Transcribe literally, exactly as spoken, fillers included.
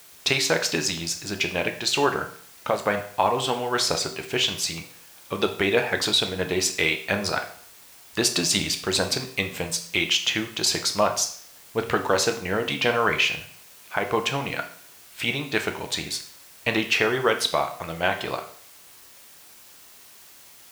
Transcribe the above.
Tay-Sachs disease is a genetic disorder caused by an autosomal recessive deficiency of the beta-hexosaminidase A enzyme. This disease presents in infants aged two to six months with progressive neurodegeneration, hypotonia, feeding difficulties, and a cherry red spot on the macula.